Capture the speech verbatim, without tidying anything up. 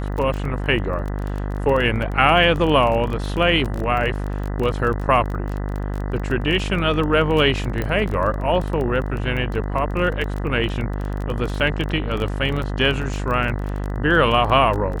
expulsion of Hagar. For in the eye of the law, the slave wife was her property. The tradition of the revelation to Hagar also represented the popular explanation of the sanctity of the famous desert shrine Bir Lahai Roi.